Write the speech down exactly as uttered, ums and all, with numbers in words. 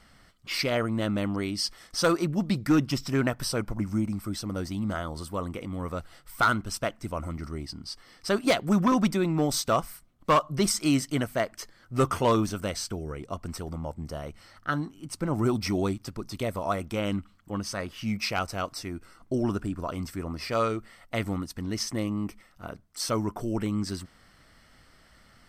sharing their memories. So it would be good just to do an episode probably reading through some of those emails as well and getting more of a fan perspective on one hundred Reasons. So yeah, we will be doing more stuff, but this is in effect the close of their story up until the modern day, and it's been a real joy to put together. I again want to say a huge shout out to all of the people that I interviewed on the show, everyone that's been listening, uh, so recordings as